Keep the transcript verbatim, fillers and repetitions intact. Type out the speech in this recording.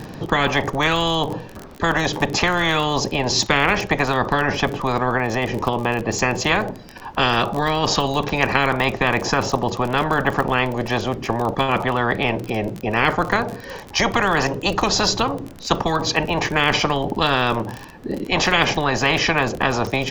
The project will produce materials in Spanish because of our partnerships with an organization called Medidescencia. Uh, we're also looking at how to make that accessible to a number of different languages which are more popular in, in, in Africa. Jupiter as an ecosystem supports an international um, internationalization as, as a feature.